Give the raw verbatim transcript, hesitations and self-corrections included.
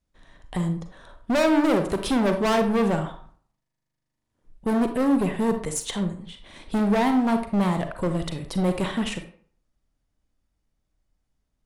And long live the King of Wide River! When the ogre heard this challenge, he ran like mad at Corvetto to make a hash of it.